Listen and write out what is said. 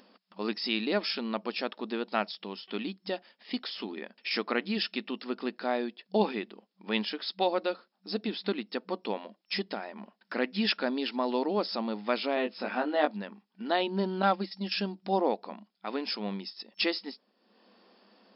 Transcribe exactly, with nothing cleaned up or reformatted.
Олексій Лєвшин на початку дев'ятнадцятого століття фіксує, що крадіжки тут викликають огиду. В інших спогадах за півстоліття по тому читаємо: крадіжка між малоросами вважається ганебним, найненависнішим пороком. А в іншому місці: чесність